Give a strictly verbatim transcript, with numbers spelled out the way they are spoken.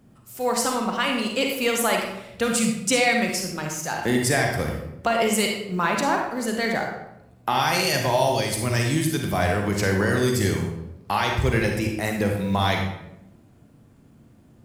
for someone behind me, it feels like, don't you dare mix with my stuff. Exactly. But is it my job or is it their job? I have always, when I use the divider, which I rarely do, I put it at the end of my